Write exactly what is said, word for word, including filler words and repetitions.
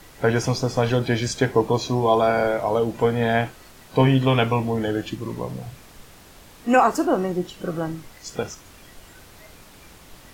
takže jsem se snažil těžit z těch kokosů, ale, ale úplně to jídlo nebyl můj největší problém. Ne? No a co byl největší problém? Stres.